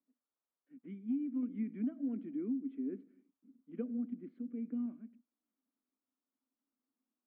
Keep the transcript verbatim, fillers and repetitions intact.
The evil you do not want to do, which is, you don't want to disobey God.